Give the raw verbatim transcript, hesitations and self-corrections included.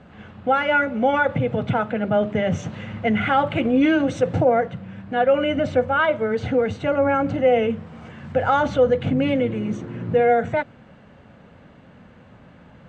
Why aren't more people talking about this? And how can you support not only the survivors who are still around today, but also the communities that are affected?